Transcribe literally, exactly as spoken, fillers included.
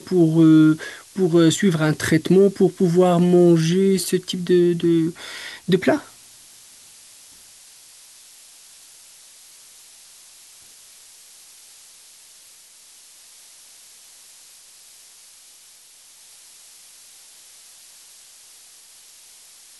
pour, euh, pour euh, suivre un traitement, pour pouvoir manger ce type de, de, de plat?